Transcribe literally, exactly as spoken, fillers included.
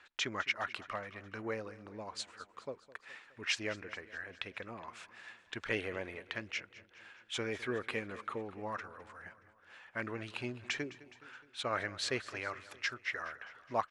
too much occupied in bewailing the loss of her cloak, which the undertaker had taken off, to pay him any attention, so they threw a can of cold water over him, and when he came to, saw him safely out of the churchyard, locked